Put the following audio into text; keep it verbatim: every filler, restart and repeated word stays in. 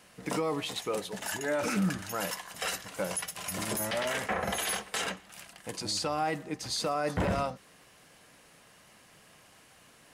The garbage disposal. Yes. Right. Okay. All right. It's a side. It's a side. Uh,